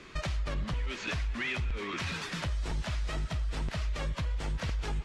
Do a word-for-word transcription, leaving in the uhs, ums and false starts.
Music reload.